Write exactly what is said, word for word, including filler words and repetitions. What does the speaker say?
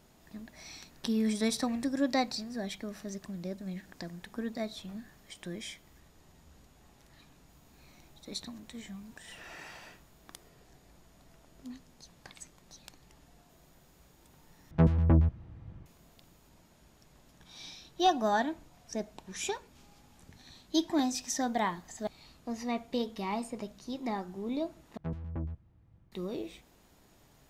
Que os dois estão muito grudadinhos. Eu acho que eu vou fazer com o dedo mesmo, porque tá muito grudadinho. Os dois. Os dois estão muito juntos. Como é que passa aqui? E agora, você puxa. E com esse que sobrar, você vai, você vai pegar esse daqui da agulha. Dois.